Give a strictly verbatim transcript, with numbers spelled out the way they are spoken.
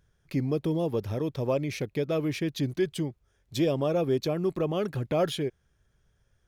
કિંમતોમાં વધારો થવાની શક્યતા વિશે ચિંતિત છું, જે અમારા વેચાણનું પ્રમાણ ઘટાડશે.